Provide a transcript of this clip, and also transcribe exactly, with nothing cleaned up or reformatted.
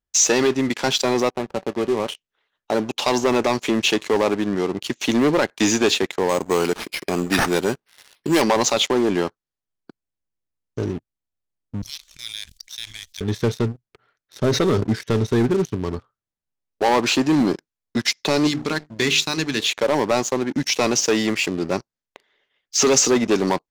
Sevmediğim birkaç tane zaten kategori var. Hani bu tarzda neden film çekiyorlar bilmiyorum ki filmi bırak dizi de çekiyorlar böyle küçük yani dizileri. Bilmiyorum bana saçma geliyor. Yani sen istersen saysana. Üç tane sayabilir misin bana? Valla bir şey diyeyim mi? Üç taneyi bırak beş tane bile çıkar ama ben sana bir üç tane sayayım şimdiden. Sıra sıra gidelim